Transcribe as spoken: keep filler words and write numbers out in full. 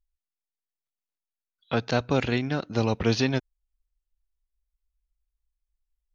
Etapa reina de la present